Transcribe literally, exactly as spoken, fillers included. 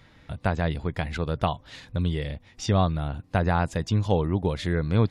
大家也会感受得到。那么也希望呢，大家在今后如果是没有